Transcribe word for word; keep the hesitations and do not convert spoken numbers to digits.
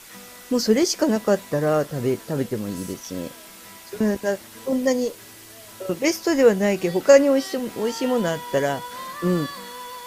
もうそれしかなかったら食べ、食べてもいい別に。そんな、そんなに、ベストではないけど、他に美味しい、美味しいものあったら、うん、